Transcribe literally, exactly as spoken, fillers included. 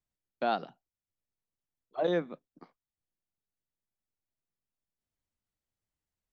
فعلا. طيب.